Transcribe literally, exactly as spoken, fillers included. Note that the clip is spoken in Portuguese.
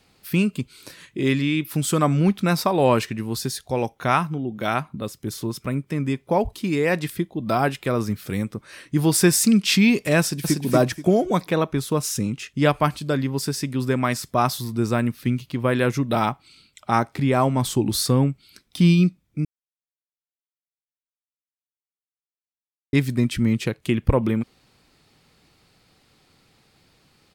thinking, ele funciona muito nessa lógica de você se colocar no lugar das pessoas para entender qual que é a dificuldade que elas enfrentam e você sentir essa dificuldade, essa como aquela pessoa sente, e a partir dali você seguir os demais passos do design thinking que vai lhe ajudar a criar uma solução que evidentemente aquele problema